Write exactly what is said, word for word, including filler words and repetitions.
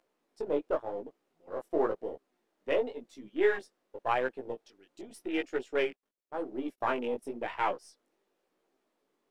to make the home more affordable. Then, in two years, the buyer can look to reduce the interest rate by refinancing the house.